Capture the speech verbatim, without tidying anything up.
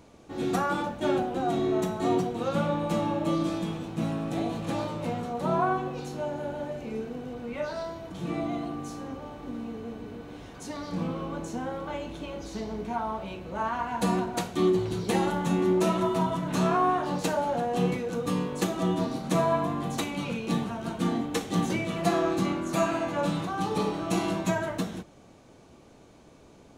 เขาอีกแล้วยังมองหาเธออยู่ทุกครั้งที่ผ่านที่เราที่เธอกับเขาคู่กัน